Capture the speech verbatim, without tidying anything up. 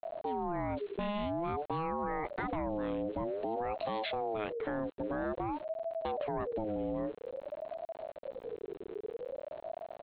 You were saying that there were other ways of demarcation that caused the murder? Interrupted Leela.